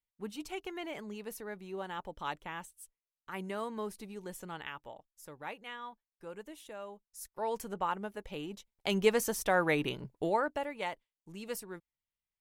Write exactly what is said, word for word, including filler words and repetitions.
Would you take a minute and leave us a review on Apple Podcasts? I know most of you listen on Apple, so right now, go to the show, scroll to the bottom of the page, and give us a star rating. Or, better yet, leave us a review.